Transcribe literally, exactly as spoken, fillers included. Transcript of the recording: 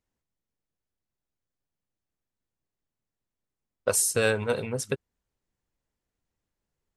بس الن- الناس بت...